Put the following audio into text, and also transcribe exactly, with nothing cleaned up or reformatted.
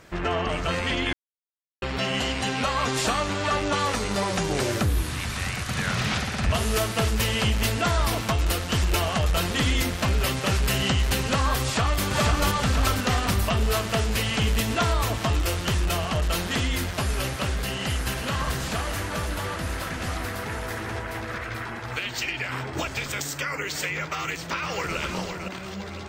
Vegeta, what does the scouter say about his power level?